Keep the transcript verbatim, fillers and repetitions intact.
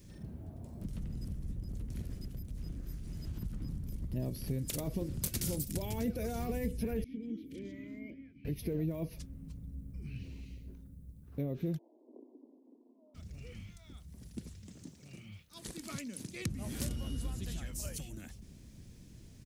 Ja, aufs Hirn. Ah, von, von weiter, ja, rechts, rechts. Ich stelle mich auf. Ja, okay. Auf die Beine! Gehen wir! Sicherheitszone!